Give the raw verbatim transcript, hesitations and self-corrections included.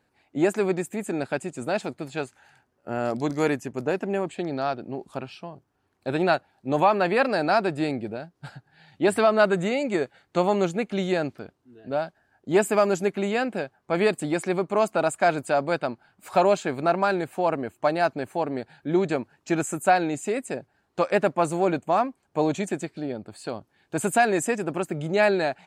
Если вы действительно хотите, знаешь, вот кто-то сейчас э, будет говорить, типа, да это мне вообще не надо. Ну, хорошо, это не надо. Но вам, наверное, надо деньги, да? Если вам надо деньги, то вам нужны клиенты, да. да? Если вам нужны клиенты, поверьте, если вы просто расскажете об этом в хорошей, в нормальной форме, в понятной форме людям через социальные сети, то это позволит вам получить этих клиентов. Все. То есть социальные сети – это просто гениальная,